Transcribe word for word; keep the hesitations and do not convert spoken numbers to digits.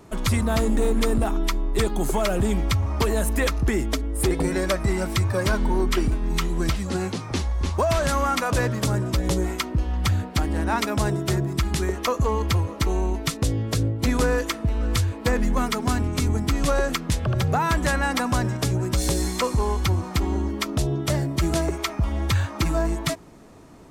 China endelela ekuvala ling oya stepe sekelela te Afrika yako baby wejiwe oya wanga baby mani niwe manjananga mani baby niwe oh oh oh oh niwe baby wanga mani iwe niwe manjananga mani iwe niwe oh oh oh oh niwe niwe